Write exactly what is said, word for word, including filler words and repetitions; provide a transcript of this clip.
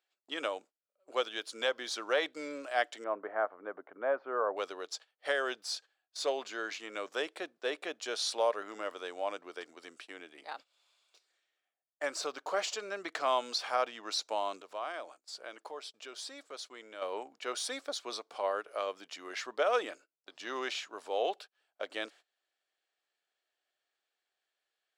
you know, whether it's Nebuzaradan acting on behalf of Nebuchadnezzar, or whether it's Herod's soldiers, you know, they could they could just slaughter whomever they wanted with with impunity. Yeah. And so the question then becomes, how do you respond to violence? And of course, Josephus, we know, Josephus was a part of the Jewish rebellion, the Jewish revolt against